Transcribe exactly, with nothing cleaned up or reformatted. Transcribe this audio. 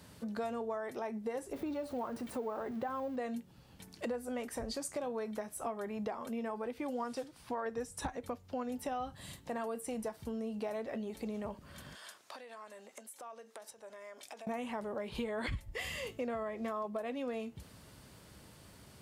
gonna wear it like this. If you just wanted to wear it down, then it doesn't make sense. Just get a wig that's already down, you know. But if you want it for this type of ponytail, then I would say definitely get it, and you can, you know, put it on and install it better than I am than I have it right here, you know, right now. But anyway,